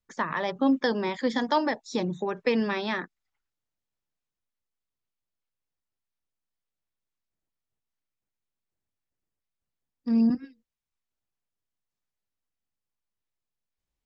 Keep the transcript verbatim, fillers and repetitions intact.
ศึกษาอะไรเพิ่มเติมไหมคือฉันต้องแบบเขียนโค้ดเป็นไหมอ่ะอืม